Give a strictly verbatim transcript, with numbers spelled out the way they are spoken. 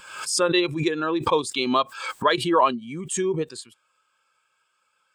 Sunday if we get an early post game up right here on YouTube. Hit the subscribe.